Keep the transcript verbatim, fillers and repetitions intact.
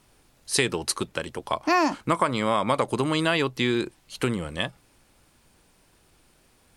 制度を作ったりとか、うん、中にはまだ子供いないよっていう人にはね